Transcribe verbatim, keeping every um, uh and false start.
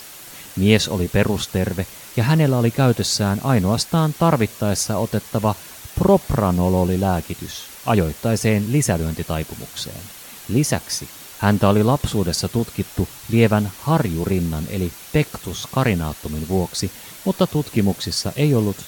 Mies oli perusterve ja hänellä oli käytössään ainoastaan tarvittaessa otettava propranololilääkitys ajoittaiseen lisälyöntitaipumukseen. Lisäksi häntä oli lapsuudessa tutkittu lievän harjurinnan eli pectus carinatumin vuoksi, mutta tutkimuksissa ei ollut